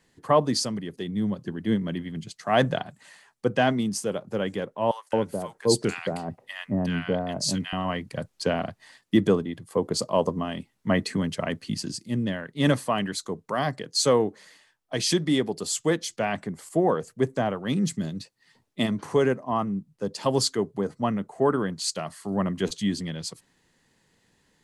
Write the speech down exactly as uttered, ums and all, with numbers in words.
Probably somebody, if they knew what they were doing, might have even just tried that. But that means that that I get all of that, all of that focus, focus back, back and and, uh, uh, and so and now I get uh, the ability to focus all of my my two inch eyepieces in there in a finder scope bracket. So I should be able to switch back and forth with that arrangement and put it on the telescope with one and a quarter inch stuff for when I'm just using it as a